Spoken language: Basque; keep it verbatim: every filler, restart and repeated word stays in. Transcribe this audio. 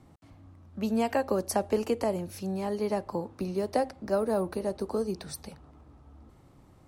Binakako txapelketaren finalerako pilotak gaur aukeratuko dituzte.